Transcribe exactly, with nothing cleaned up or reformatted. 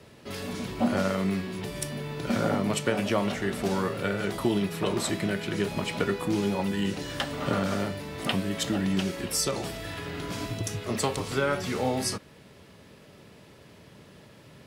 um, uh, much better geometry for uh, cooling flow, so you can actually get much better cooling on the uh, on the extruder unit itself. On top of that, you also